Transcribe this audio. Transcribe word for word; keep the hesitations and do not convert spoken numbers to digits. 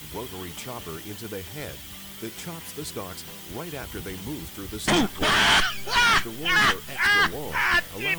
rotary chopper into the head that chops the stalks right after they move through the seed. The rolls are extra long, allowing